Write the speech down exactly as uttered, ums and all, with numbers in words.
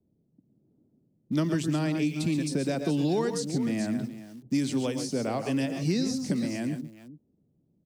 Numbers nine eighteen, it said, at the Lord's command, the Israelites set out, and at his command,